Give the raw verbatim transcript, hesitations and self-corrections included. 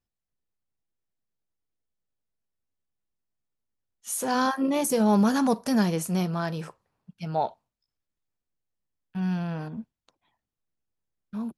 さんねん生はまだ持ってないですね、周りふ見ても。うーん。なん